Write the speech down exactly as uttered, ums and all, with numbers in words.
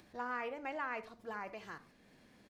ไลน์ได้ไหมไลน์ท็อปไลน์ไปหา